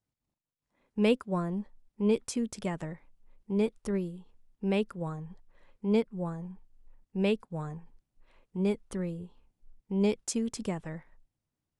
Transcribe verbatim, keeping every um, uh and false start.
Make one, knit two together, knit three, make one, knit one, make one, knit three, knit two together,